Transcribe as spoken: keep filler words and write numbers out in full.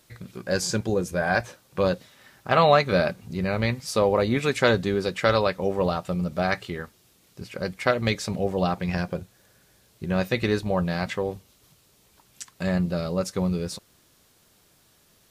as simple as that, but I don't like that, you know what I mean? So what I usually try to do is I try to like overlap them in the back here. Just I try to make some overlapping happen. You know, I think it is more natural. And uh, let's go into this.